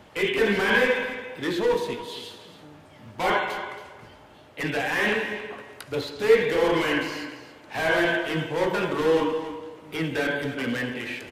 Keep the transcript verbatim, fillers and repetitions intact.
It can manage resources, but in the end, the state governments have an important role in their implementation.